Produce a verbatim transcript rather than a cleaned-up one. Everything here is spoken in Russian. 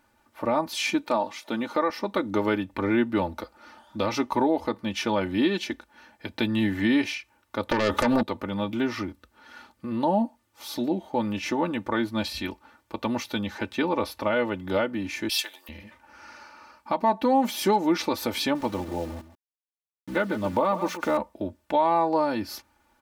Франц считал, что нехорошо так говорить про ребенка. Даже крохотный человечек – это не вещь, которая кому-то принадлежит. Но вслух он ничего не произносил, потому что не хотел расстраивать Габи еще сильнее. А потом все вышло совсем по-другому. Габина бабушка упала и